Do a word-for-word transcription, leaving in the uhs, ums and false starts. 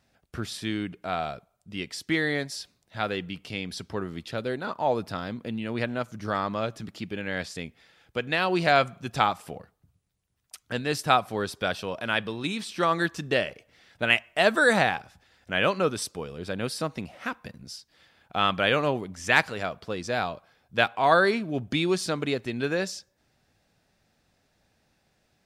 pursued uh, the experience, how they became supportive of each other. Not all the time. And, you know, we had enough drama to keep it interesting. But now we have the top four. And this top four is special. And I believe stronger today than I ever have. And I don't know the spoilers. I know something happens. Um, but I don't know exactly how it plays out. That Ari will be with somebody at the end of this